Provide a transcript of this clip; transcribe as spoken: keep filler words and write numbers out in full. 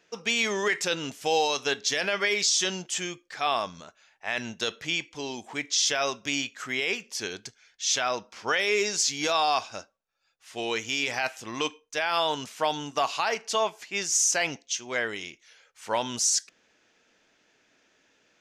be written for the generation to come, and the people which shall be created shall praise Yah, for he hath looked down from the height of his sanctuary, from sky